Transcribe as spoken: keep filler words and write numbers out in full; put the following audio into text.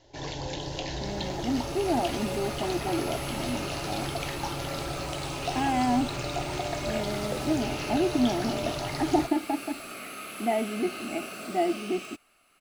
でも手が運動されたりはしないんですか？ああ、えー、でも歩くのはね大事ですね。大事です。